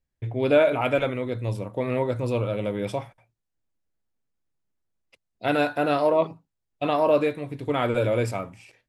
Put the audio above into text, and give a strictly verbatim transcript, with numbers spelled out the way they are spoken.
وده العدالة من وجهة نظرك ومن وجهة نظر الأغلبية، صح؟ أنا أنا أرى أنا أرى ديت ممكن تكون عدالة وليس عدل.